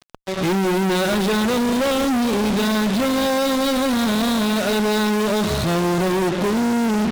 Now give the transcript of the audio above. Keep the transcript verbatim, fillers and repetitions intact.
إن أجل الله إذا جاء لا يؤخر لو كنتم